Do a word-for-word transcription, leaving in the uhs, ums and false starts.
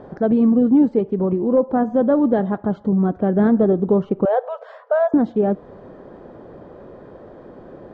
مطلب امروز نیوز اعتباری او را پس زده و در حقش تهمت کردند به دادگاه شکایت برد و از نشریات